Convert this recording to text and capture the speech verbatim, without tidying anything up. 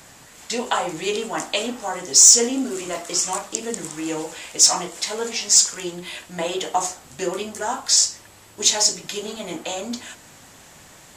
Do I really want any part of this silly movie that is not even real? It's on a television screen made of building blocks, which has a beginning and an end.